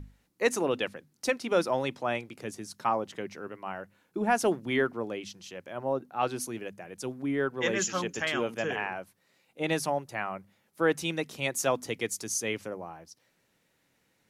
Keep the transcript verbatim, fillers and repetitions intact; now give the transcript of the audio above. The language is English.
It's a little different. Tim Tebow's only playing because his college coach, Urban Meyer, who has a weird relationship, and we'll, I'll just leave it at that. It's a weird relationship the two of them too. have in his hometown for a team that can't sell tickets to save their lives.